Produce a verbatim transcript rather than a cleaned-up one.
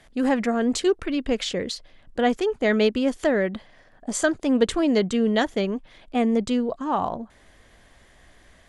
You have drawn two pretty pictures, but I think there may be a third, a something between the do-nothing and the do-all.